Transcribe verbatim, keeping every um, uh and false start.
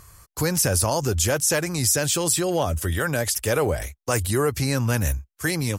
Quince has all the jet-setting essentials you'll want for your next getaway, like European linen, premium